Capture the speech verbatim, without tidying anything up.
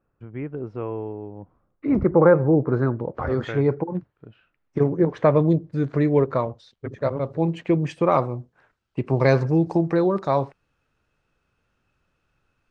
bebidas ou... E tipo o Red Bull, por exemplo. Opa, eu Ok, cheguei a ponto. pois. Eu, eu gostava muito de pre-workouts. Eu chegava a pontos que eu misturava. Tipo um Red Bull com pré-workout.